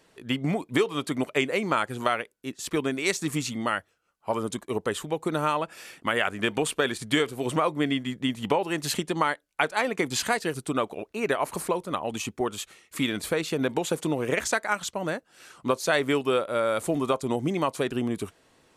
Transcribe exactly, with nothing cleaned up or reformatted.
Die mo- wilden natuurlijk nog één-één maken. Ze waren, speelden in de eerste divisie, maar hadden natuurlijk Europees voetbal kunnen halen. Maar ja, die Den Bosch-spelers die durfden volgens mij ook weer niet die, die, die bal erin te schieten. Maar uiteindelijk heeft de scheidsrechter toen ook al eerder afgefloten. Nou, al die supporters vierden het feestje. En Den Bosch heeft toen nog een rechtszaak aangespannen. Hè? Omdat zij wilden, uh, vonden dat er nog minimaal twee, drie minuten